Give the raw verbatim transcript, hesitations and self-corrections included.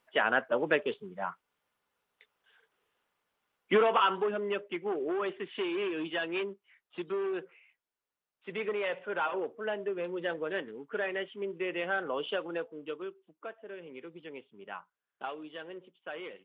않았다고 밝혔습니다. 유럽안보협력기구 오에스씨에이의 의장인 지브, 지비그니에프 라우 폴란드 외무장관은 우크라이나 시민들에 대한 러시아군의 공격을 국가테러 행위로 규정했습니다. 라우 의장은 십사일